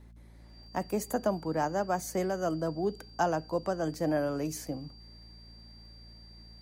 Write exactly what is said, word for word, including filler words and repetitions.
Aquesta temporada va ser la del debut a la Copa del Generalíssim.